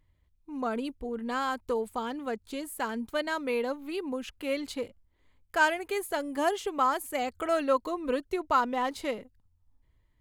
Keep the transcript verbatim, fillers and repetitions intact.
મણિપુરના આ તોફાન વચ્ચે સાંત્વના મેળવવી મુશ્કેલ છે, કારણ કે સંઘર્ષમાં સેંકડો લોકો મૃત્યુ પામ્યા છે.